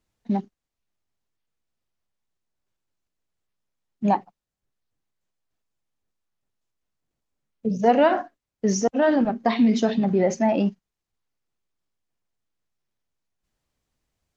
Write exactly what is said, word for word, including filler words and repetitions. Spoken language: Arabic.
لا. لا. الذرة الذرة لما بتحمل شحنة بيبقى اسمها ايه؟